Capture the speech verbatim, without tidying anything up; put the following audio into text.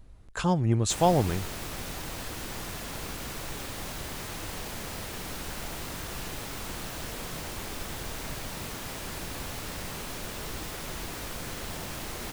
Come, you must follow me.